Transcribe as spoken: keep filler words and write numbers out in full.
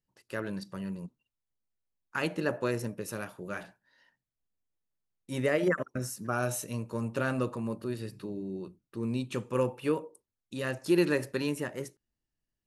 que hablen español. en- Ahí te la puedes empezar a jugar. Y de ahí ya vas, vas encontrando, como tú dices, tu, tu nicho propio y adquieres la experiencia.